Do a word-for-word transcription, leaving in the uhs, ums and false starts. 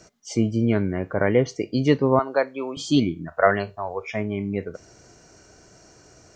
Соединенное Королевство идет в авангарде усилий, направленных на улучшение методов